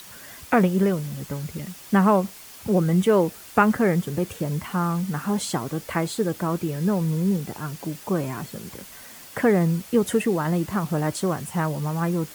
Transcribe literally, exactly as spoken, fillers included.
二零一六年的冬天，然后我们就帮客人准备甜汤，然后小的台式的糕点，有那种迷你的昂菇柜啊什么的。客人又出去玩了一趟，回来吃晚餐，我妈妈又